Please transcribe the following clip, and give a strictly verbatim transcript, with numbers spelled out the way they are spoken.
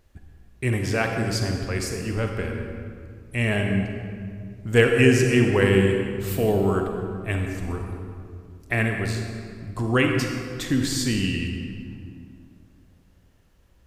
in exactly the same place that you have been, and there is a way forward and through. And it was great to see